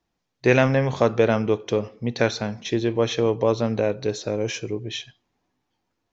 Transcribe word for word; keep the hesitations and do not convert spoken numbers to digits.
دلم نمیخواد برم دکتر. میترسم چیزی باشه و بازم دردسرا شروع بشه.